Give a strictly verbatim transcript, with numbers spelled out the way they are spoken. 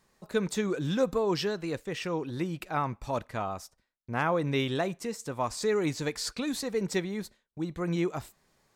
Welcome to Le Borgia, the official Ligue one podcast. Now, in the latest of our series of exclusive interviews, we bring you a